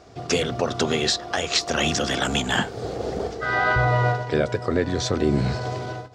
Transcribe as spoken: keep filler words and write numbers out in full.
que el portugués ha extraído de la mina. Quédate con ellos, Solín.